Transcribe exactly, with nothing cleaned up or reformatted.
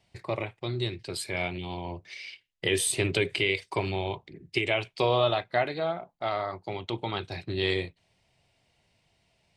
es correspondiente, o sea, no, es, siento que es como tirar toda la carga, a, como tú comentas,